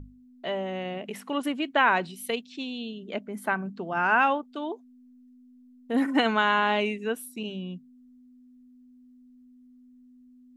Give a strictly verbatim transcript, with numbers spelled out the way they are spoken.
É, exclusividade, sei que é pensar muito alto, mas assim,